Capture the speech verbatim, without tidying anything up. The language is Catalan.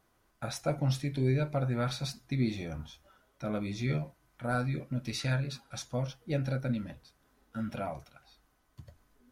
Està constituïda per diverses divisions: televisió, ràdio, noticiaris, esports i entreteniments, entre altres.